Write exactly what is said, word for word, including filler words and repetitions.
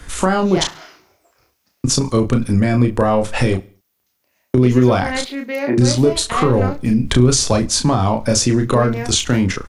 Frown with yeah. some open and manly brow of Hay. Really relaxed. His lips curled into a slight smile as he regarded the stranger.